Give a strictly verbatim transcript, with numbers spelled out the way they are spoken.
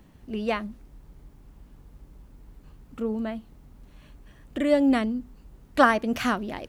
หรือยังรู้ไหมเรื่องนั้นกลายเป็นข่าวใหญ่